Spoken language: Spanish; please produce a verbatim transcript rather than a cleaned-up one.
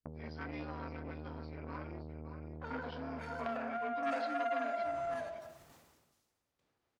He salido a revuelta hacia el bar, pero es un encuentro un vecino con el